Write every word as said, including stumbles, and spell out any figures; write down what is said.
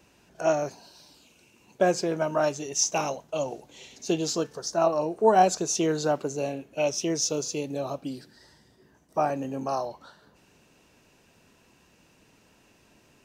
uh, best way to memorize it is Style O. So just look for Style O or ask a Sears representative, uh, Sears associate, and they'll help you find a new model.